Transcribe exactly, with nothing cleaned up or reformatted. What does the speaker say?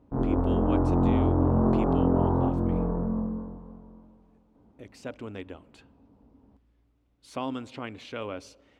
people what to do, people won't love me. Except when they don't. Solomon's trying to show us